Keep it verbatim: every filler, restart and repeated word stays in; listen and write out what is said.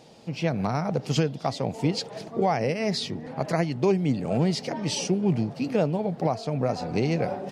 Não tinha nada, professor de educação física, o Aécio, atrás de dois milhões, que absurdo, que enganou a população brasileira.